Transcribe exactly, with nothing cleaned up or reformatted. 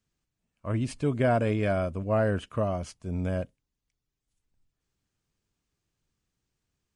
Or you still got a uh, the wires crossed in that?